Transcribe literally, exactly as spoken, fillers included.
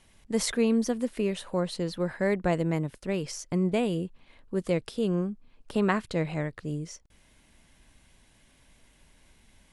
The screams of the fierce horses were heard by the men of Thrace, and they, with their king, came after Heracles.